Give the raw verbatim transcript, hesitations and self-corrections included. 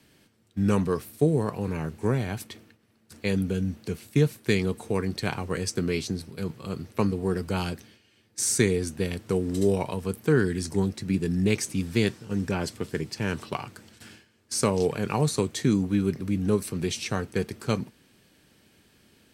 number four on our graph. And then the fifth thing, according to our estimations uh, from the Word of God, says that the war of a third is going to be the next event on God's prophetic time clock. So, and also too, we would we note from this chart that the come